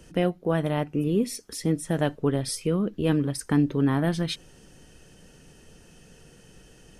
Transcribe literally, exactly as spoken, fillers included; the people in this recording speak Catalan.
Peu quadrat llis, sense decoració i amb les cantonades aixecades.